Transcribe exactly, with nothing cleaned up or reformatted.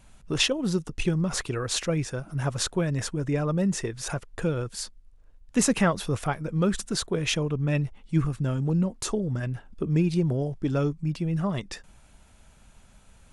The shoulders of the pure muscular are straighter and have a squareness where the alimentives have curves. This accounts for the fact that most of the square-shouldered men you have known were not tall men, but medium or below medium in height.